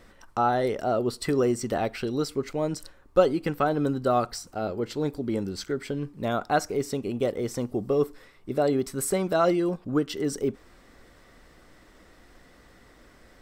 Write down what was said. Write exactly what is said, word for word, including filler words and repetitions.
I uh, was too lazy to actually list which ones, but you can find them in the docs, uh, which link will be in the description. Now, ask async and get async will both evaluate to the same value, which is a